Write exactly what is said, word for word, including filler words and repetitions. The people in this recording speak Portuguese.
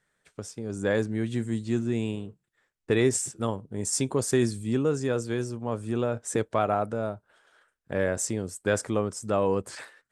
Tipo assim, os dez mil dividido em três, não, em cinco ou seis vilas e às vezes uma vila separada, é, assim, uns dez quilômetros da outra.